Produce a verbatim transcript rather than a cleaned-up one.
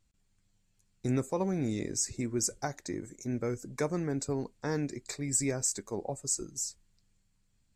In the following years he was active in both governmental and ecclesiastical offices.